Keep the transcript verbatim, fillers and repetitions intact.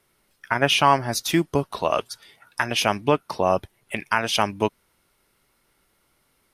Addisham has two book clubs, Addisham Book Club and Addisham Book.